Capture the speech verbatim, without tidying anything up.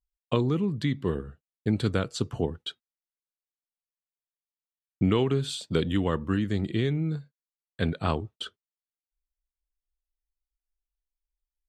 a little deeper into that support. Notice that you are breathing in and out.